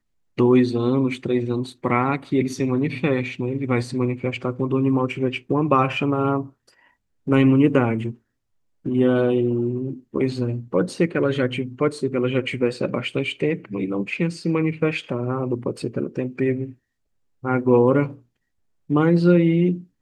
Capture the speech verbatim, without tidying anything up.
dois anos, três anos, para que ele se manifeste, né? Ele vai se manifestar quando o animal tiver, tipo, uma baixa na, na imunidade. E aí, pois é, pode ser que ela já tive, pode ser que ela já tivesse há bastante tempo e não tinha se manifestado, pode ser que ela tenha pego agora, mas aí